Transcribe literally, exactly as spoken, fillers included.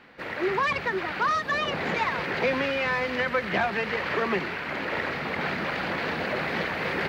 And the water comes up all by itself. Timmy, I never doubted it for a minute.